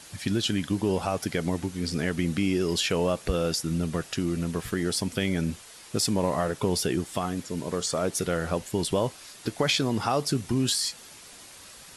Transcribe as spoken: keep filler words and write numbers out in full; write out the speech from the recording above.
If you literally Google how to get more bookings on Airbnb, it'll show up as the number two or number three or something. And there's some other articles that you'll find on other sites that are helpful as well. The question on how to boost